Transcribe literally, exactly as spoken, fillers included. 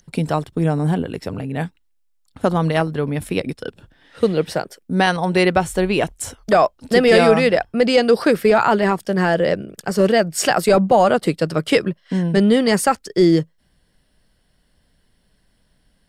Och inte alltid på Grönan heller liksom längre. För att man blir äldre och mer feg typ. hundra procent. Men om det är det bästa du vet. Ja, nej men jag, jag gjorde ju det. Men det är ändå sjukt för jag har aldrig haft den här alltså, rädsla. Alltså jag har bara tyckt att det var kul. Mm. Men nu när jag satt i